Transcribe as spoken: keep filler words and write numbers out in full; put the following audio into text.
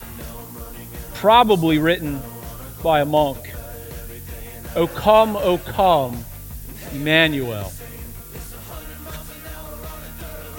probably written by a monk. O come, O come, Emmanuel.